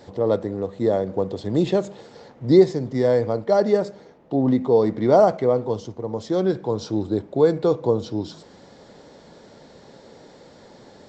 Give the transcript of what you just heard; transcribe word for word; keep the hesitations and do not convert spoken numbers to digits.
mostrar la tecnología en cuanto a semillas, diez entidades bancarias, público y privadas, que van con sus promociones, con sus descuentos, con sus